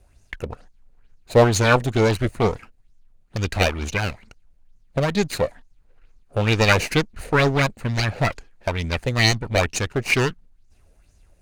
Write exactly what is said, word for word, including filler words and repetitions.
So I resolved to go as before, when the tide was down, and I did so, only that I stripped before I went from my hut, having nothing on but my checkered shirt,